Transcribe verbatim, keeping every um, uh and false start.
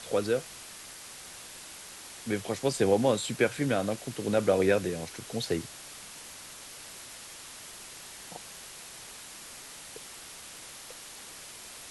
trois heures. Mais franchement, c'est vraiment un super film et un incontournable à regarder, hein, je te le conseille.